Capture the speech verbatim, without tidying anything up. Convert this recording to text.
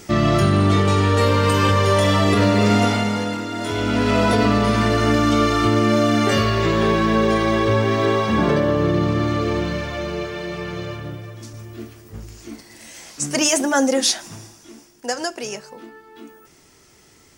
С приездом, Андрюш. Давно приехал?